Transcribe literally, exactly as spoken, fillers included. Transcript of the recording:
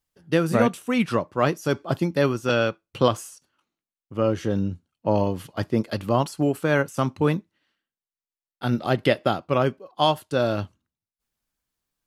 There was the right. odd free drop, right? So I think there was a plus version of, I think, Advanced Warfare at some point. And I'd get that. But I after